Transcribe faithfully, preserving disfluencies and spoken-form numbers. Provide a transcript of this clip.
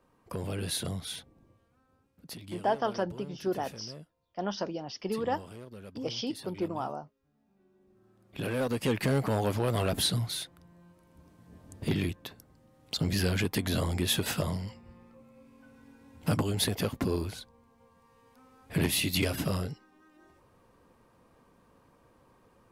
Citat als antics jurats, que no sabien escriure, i així continuava. Il a l'air de quelqu'un qu'on revoit dans l'absence. Il lutte. Son visage est exsangue et se fend. La brume s'interpose. Elle est si diaphane.